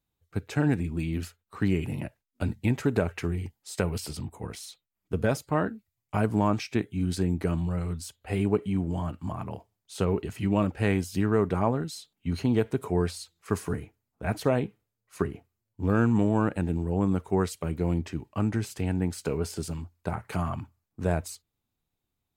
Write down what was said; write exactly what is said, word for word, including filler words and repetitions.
Paternity Leave, Creating It, an introductory Stoicism course. The best part? I've launched it using Gumroad's pay what you want model. So if you want to pay zero dollars, you can get the course for free. That's right, free. Learn more and enroll in the course by going to understanding stoicism dot com. That's